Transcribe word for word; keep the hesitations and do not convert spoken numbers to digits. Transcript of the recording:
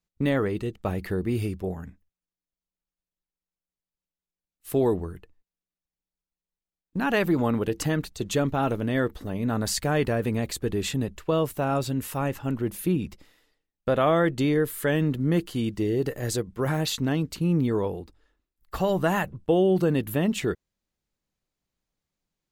Narrated by Kirby Hayborn. Forward. Not everyone would attempt to jump out of an airplane on a skydiving expedition at twelve thousand five hundred feet, but our dear friend Mickey did as a brash nineteen-year-old. Call that bold and adventure.